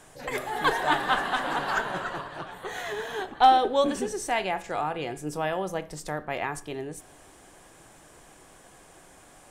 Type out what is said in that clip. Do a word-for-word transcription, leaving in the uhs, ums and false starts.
uh, well, this is a SAG-AFTRA audience, and so I always like to start by asking, and this